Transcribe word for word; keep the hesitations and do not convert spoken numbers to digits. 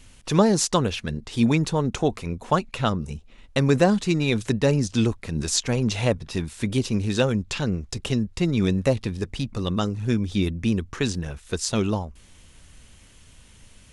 To my astonishment, he went on talking quite calmly, and without any of the dazed look and the strange habit of forgetting his own tongue to continue in that of the people among whom he had been a prisoner for so long.